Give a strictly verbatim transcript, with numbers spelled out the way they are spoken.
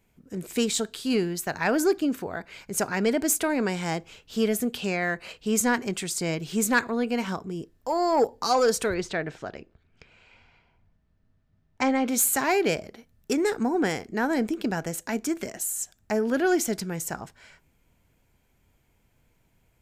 and facial cues that I was looking for. And so I made up a story in my head. He doesn't care. He's not interested. He's not really going to help me. Oh, all those stories started flooding. And I decided in that moment, now that I'm thinking about this, I did this. I literally said to myself,